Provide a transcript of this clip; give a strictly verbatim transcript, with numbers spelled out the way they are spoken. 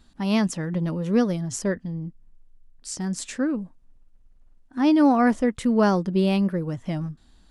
I answered, and it was really in a certain sense true. I know Arthur too well to be angry with him.